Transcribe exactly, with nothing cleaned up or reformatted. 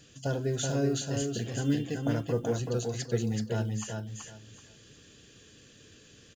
tarde usado estrictamente para propósitos experimentales.